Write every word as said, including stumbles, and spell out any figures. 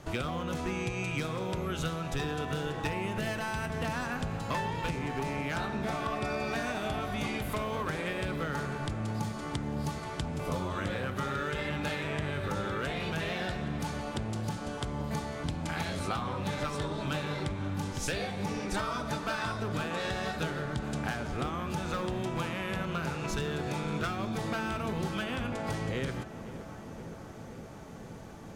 Gonna be yours until the day that I die. Oh baby, I'm gonna love you forever, forever and ever, amen. As long as old men sit and talk about the weather, as long as old women sit and talk about old men. If